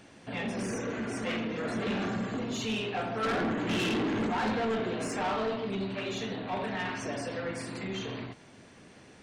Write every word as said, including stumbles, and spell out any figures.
Kansas State University. She affirmed the viability of scholarly communication and open access at her institution.